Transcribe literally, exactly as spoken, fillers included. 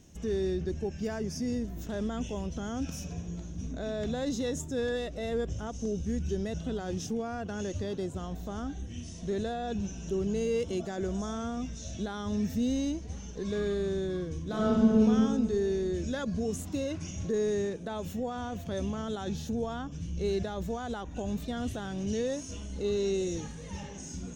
De, de Copia, je suis vraiment contente. Euh, leur geste est, a pour but de mettre la joie dans le cœur des enfants, de leur donner également l'envie, le, l'engouement, de leur booster, de, d'avoir vraiment la joie et d'avoir la confiance en eux. Et